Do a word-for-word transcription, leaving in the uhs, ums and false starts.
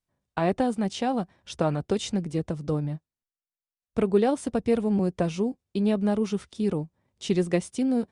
А это означало, что она точно где-то в доме. Прогулялся по первому этажу и, не обнаружив Киру, через гостиную